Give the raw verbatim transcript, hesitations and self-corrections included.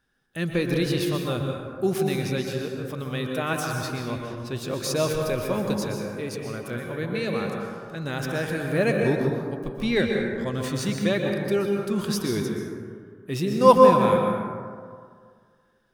M P drie'tjes van de oefeningen, zodat je, van de meditaties misschien wel, zodat je ze ook zelf op de telefoon kunt zetten. Is je online training alweer meerwaarde. Daarnaast krijg je een werkboek op papier, gewoon een fysiek werkboek toegestuurd. Is hier nog meer waarde.